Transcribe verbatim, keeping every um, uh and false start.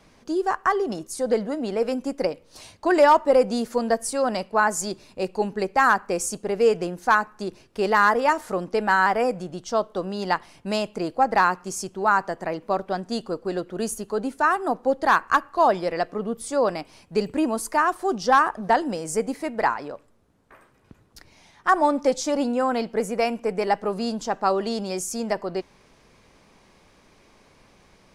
all'inizio del duemilaventitré. Con le opere di fondazione quasi eh, completate si prevede infatti che l'area fronte mare di diciottomila metri quadrati situata tra il porto antico e quello turistico di Fano potrà accogliere la produzione del primo scafo già dal mese di febbraio. A Monte Cerignone il presidente della provincia Paolini e il sindaco del